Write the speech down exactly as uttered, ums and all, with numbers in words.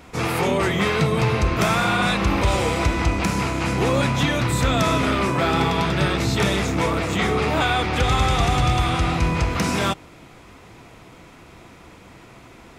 For you back home, would you turn around and change what you have done? Now